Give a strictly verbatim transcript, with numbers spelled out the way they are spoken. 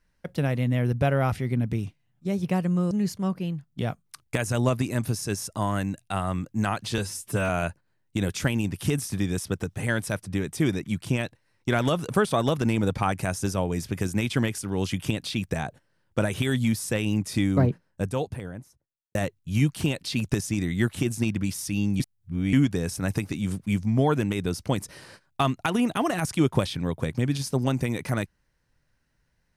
kryptonite in there, the better off you're going to be. Yeah, you got to move. New smoking. Yeah. Guys, I love the emphasis on um, not just, uh, you know, training the kids to do this, but the parents have to do it too, that you can't, you know, I love, first of all, I love the name of the podcast as always, because nature makes the rules. You can't cheat that. But I hear you saying to right. adult parents that you can't cheat this either. Your kids need to be seeing you do this. And I think that you've, you've more than made those points. Um, Eileen, I want to ask you a question real quick. Maybe just the one thing that kind of